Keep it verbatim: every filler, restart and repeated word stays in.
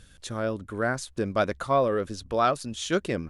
The child grasped him by the collar of his blouse and shook him.